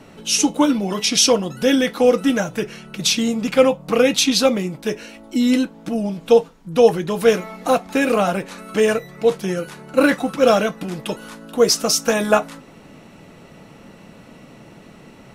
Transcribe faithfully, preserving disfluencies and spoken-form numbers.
Su quel muro ci sono delle coordinate che ci indicano precisamente il punto dove dover atterrare per poter recuperare appunto questa stella.